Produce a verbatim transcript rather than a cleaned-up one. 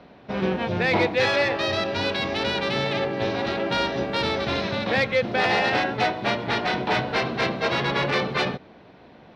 Take it, Dizzy. Take it, man.